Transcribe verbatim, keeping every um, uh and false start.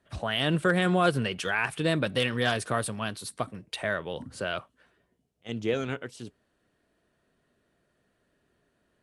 plan for him was, and they drafted him, but they didn't realize Carson Wentz was fucking terrible. So, and Jalen Hurts is